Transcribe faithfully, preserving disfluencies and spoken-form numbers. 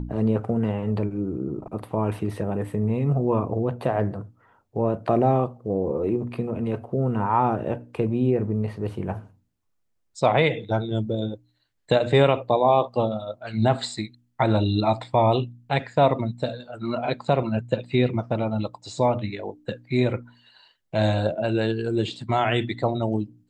أن يكون عند الأطفال في صغر سنهم هو هو التعلم. والطلاق يمكن أن يكون عائق كبير بالنسبة له. صحيح، لأن ب- تأثير الطلاق آه، النفسي على الأطفال أكثر من تأ- أكثر من التأثير مثلا الاقتصادي أو التأثير آه، ال- الاجتماعي، بكونه